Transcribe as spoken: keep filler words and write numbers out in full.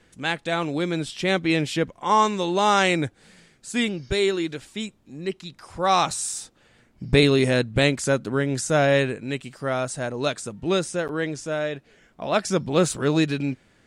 SmackDown Women's Championship on the line, seeing Bayley defeat Nikki Cross. Bayley had Banks at the ringside. Nikki Cross had Alexa Bliss at ringside. Alexa Bliss really didn't